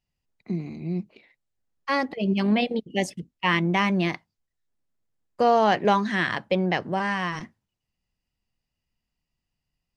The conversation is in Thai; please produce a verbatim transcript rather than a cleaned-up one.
อืมถ้าตัวเองยังไม่มีประสบการณ์ด้านเนี้ยก็ลองหาเป็นแบบว่า